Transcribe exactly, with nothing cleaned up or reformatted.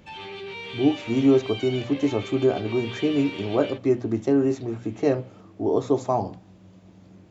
Books, videos containing footage of children undergoing training in what appeared to be terrorist military camp were also found.